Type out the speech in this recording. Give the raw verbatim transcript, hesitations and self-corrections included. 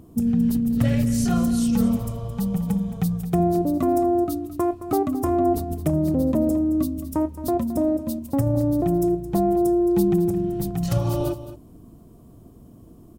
Legs so strong.